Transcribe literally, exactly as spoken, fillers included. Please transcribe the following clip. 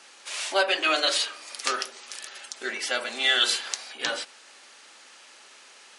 Well, I've been doing this for thirty-seven years, yes.